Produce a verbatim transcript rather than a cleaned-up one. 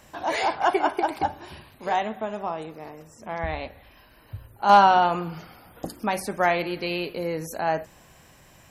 Right in front of all you guys. All right. Um, my sobriety date is uh,